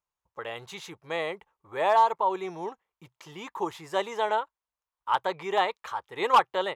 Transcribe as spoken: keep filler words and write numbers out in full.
कपड्यांची शिपमेंट वेळार पावली म्हूण इतली खोशी जाली जाणा, आतां गिरायक खात्रेन वाडटलें.